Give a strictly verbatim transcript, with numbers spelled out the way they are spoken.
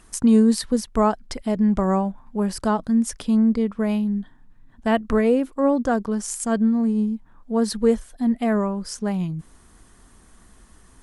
This news was brought to Edinburgh, where Scotland's king did reign, that brave Earl Douglas suddenly was with an arrow slain.